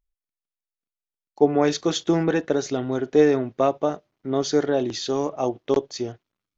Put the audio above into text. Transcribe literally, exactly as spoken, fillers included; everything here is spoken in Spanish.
Como es costumbre tras la muerte de un papa, no se realizó autopsia.